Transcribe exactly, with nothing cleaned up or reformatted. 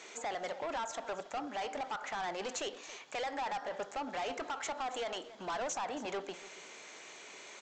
ఆదేశాల మేరకు రాష్ట్ర ప్రభుత్వం రైతుల పక్షాన నిలిచి తెలంగాణ ప్రభుత్వం రైతు పక్షపాతి అని మరోసారి నిరూపి